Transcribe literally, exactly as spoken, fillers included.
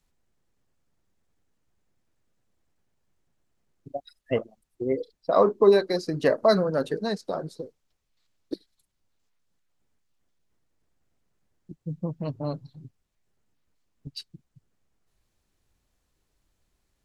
ये south Korea कैसे, Japan होना चाहिए ना इसका आंसर।